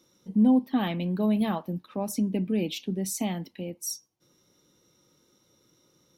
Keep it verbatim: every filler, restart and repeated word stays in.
no time in going out and crossing the bridge to the sand pits.